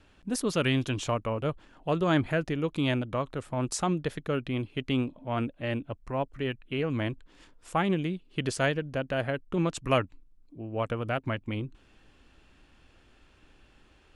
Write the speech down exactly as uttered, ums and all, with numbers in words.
This was arranged in short order. Although I'm healthy looking and the doctor found some difficulty in hitting on an appropriate ailment, finally he decided that I had too much blood, whatever that might mean.